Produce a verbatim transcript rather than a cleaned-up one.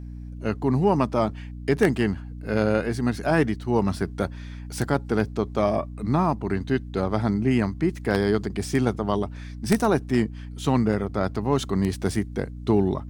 Kun huomataan, etenkin esimerkiksi äidit huomasi, että sä kattelet tota naapurin tyttöä vähän liian pitkään ja jotenkin sillä tavalla, niin sitten alettiin sondeerata, että voisiko niistä sitten tulla